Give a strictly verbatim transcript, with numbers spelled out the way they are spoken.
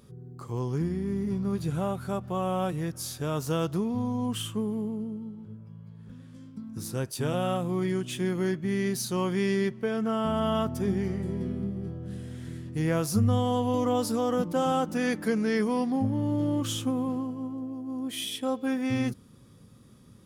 Коли нудьга хапається за душу, затягуючи в бісові пенати, я знову розгортати книгу мушу, щоб від